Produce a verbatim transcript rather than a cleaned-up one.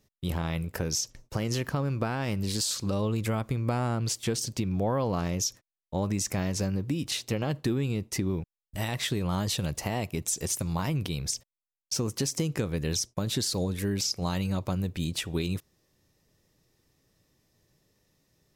behind because planes are coming by and they're just slowly dropping bombs just to demoralize all these guys on the beach. They're not doing it to actually launch an attack. It's it's the mind games. So just think of it. There's a bunch of soldiers lining up on the beach waiting.